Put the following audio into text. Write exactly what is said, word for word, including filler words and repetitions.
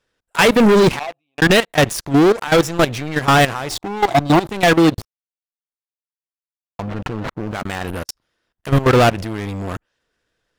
I even really had the internet at school. I was in like junior high and high school, and the only thing I really until the school got mad at us, and we weren't allowed to do it anymore.